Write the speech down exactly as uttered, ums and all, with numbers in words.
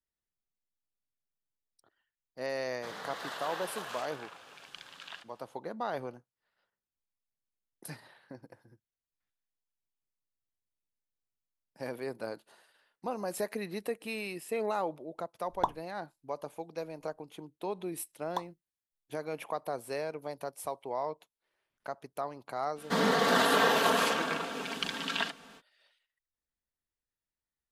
É capital versus bairro. Botafogo é bairro, né? É verdade. Mano, mas você acredita que, sei lá, o, o Capital pode ganhar? Botafogo deve entrar com um time todo estranho. Já ganhou de quatro a zero, vai entrar de salto alto. Capital em casa. Torcida.